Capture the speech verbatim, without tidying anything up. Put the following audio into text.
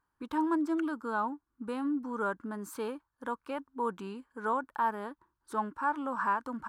बिथांमोनजों लोगोआव बेम बुरड मोनसे रकेट बडी रड आरो जंफार लहा दंफायो।